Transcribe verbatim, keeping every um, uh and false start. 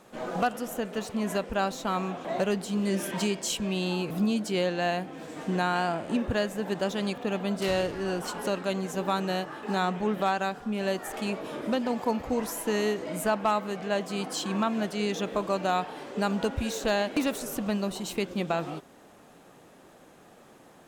Bardzo serdecznie zapraszam rodziny z dziećmi w niedzielę na imprezy, wydarzenie, które będzie zorganizowane na bulwarach mieleckich. Będą konkursy, zabawy dla dzieci. Mam nadzieję, że pogoda nam dopisze i że wszyscy będą się świetnie bawić.